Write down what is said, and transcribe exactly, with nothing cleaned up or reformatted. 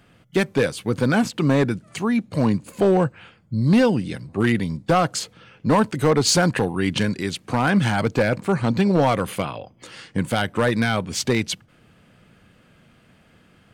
Get this, with an estimated three point four million breeding ducks, North Dakota's central region is prime habitat for hunting waterfowl. In fact, right now, the state's